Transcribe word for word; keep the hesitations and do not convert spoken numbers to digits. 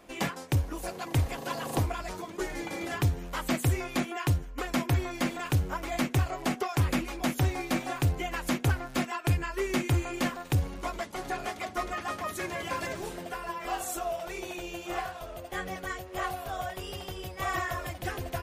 Luce también que hasta la sombra le combina. Asesina, me domina. Ángel, carro, motora y limusina. Llena su tanque de adrenalina. Cuando escucha reggaetón en la cocina, ella le gusta la gasolina. Dame más gasolina.